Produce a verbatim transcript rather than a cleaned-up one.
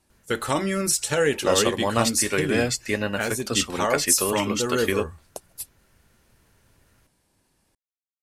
Las hormonas tiroideas tienen efecto sobre casi todos los tejidos